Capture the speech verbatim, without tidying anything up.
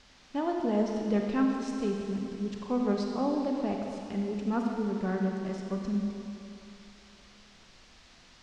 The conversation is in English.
Now at last there comes a statement which covers all the facts and which must be regarded as authentic.